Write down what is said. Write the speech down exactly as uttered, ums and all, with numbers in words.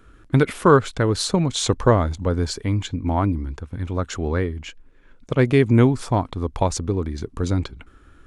And at first I was so much surprised by this ancient monument of intellectual age that I gave no thought to the possibilities it presented.